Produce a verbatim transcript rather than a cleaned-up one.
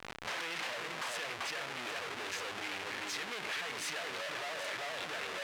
非常像江里头的声音，前面太像了，然后然后两个